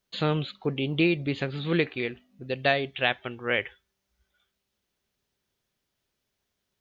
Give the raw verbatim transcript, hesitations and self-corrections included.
Some could indeed be successfully killed with the dye Drapen red.